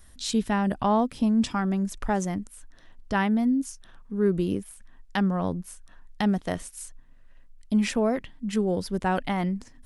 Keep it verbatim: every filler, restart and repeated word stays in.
She found all King Charming's presents, diamonds, rubies, emeralds, amethysts, in short, jewels without end.